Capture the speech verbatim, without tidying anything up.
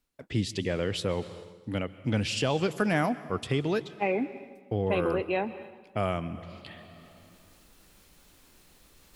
piece together. So I'm gonna I'm gonna shelve it for now, or table it. Okay. Or table it, yeah. Um.